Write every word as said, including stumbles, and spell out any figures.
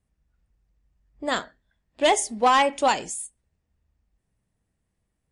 Now, press Y twice.